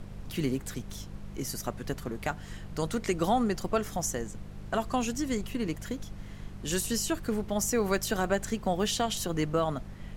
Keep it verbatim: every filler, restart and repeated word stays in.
véhicule électrique. Et ce sera peut-être le cas dans toutes les grandes métropoles françaises. Alors quand je dis véhicule électrique, je suis sûre que vous pensez aux voitures à batterie qu'on recharge sur des bornes,